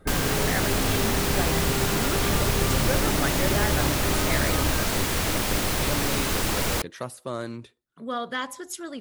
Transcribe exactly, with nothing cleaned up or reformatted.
Apparently he's like, did you ever wonder that about Prince Harry? Like a trust fund. Well, that's what's really